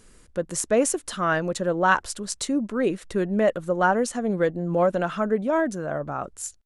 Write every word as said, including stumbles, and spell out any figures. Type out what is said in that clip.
But the space of time which had elapsed was too brief to admit of the latter's having ridden more than a hundred yards or thereabouts.